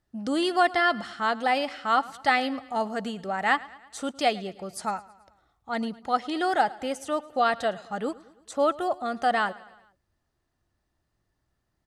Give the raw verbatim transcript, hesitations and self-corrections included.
दुईवटा भागलाई हाफटाइम अवधिद्वारा छुट्याइएको छ अनि पहिलो र तेस्रो क्वार्टरहरू छोटो अन्तराल